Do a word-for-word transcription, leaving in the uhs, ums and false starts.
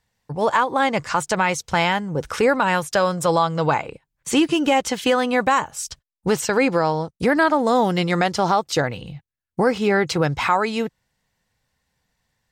We'll outline a customized plan with clear milestones along the way, so you can get to feeling your best. With Cerebral, you're not alone in your mental health journey. We're here to empower you